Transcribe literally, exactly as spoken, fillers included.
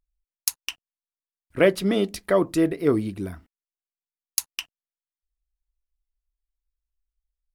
Rech mit ka oted e ohigla.